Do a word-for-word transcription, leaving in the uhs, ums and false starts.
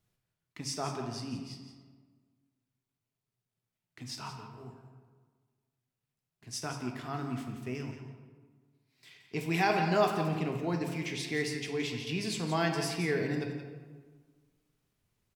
can stop a disease, can stop a war, can stop the economy from failing. If we have enough, then we can avoid the future scary situations. Jesus reminds us here, and in the